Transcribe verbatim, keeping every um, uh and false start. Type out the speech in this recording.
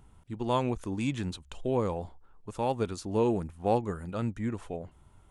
You belong with the legions of toil, with all that is low and vulgar and unbeautiful.